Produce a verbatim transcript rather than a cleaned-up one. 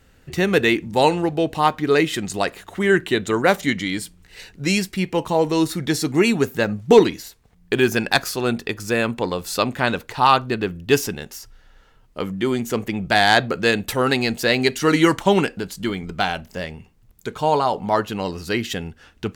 intimidate vulnerable populations like queer kids or refugees, these people call those who disagree with them bullies. It is an excellent example of some kind of cognitive dissonance, of doing something bad, but then turning and saying it's really your opponent that's doing the bad thing. To call out marginalization, to